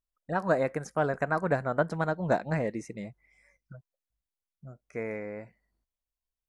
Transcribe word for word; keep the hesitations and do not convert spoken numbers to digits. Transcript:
Ya aku nggak yakin spoiler karena aku udah nonton, cuman aku nggak ngeh ya di sini ya. Oke.